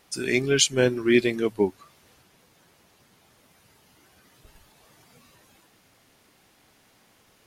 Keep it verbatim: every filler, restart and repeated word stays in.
The Englishman reading a book.